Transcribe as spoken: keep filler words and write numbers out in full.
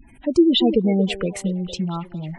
I do wish I could manage breaks in a routine oftener.